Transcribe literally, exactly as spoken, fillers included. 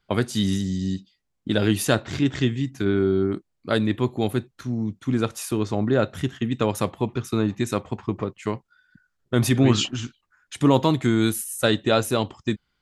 En fait, il, il a réussi à très très vite, euh, à une époque où en fait tous tous les artistes se ressemblaient, à très très vite avoir sa propre personnalité, sa propre patte, tu vois. Même si bon, Oui, je, je- je peux l'entendre que ça a été assez importé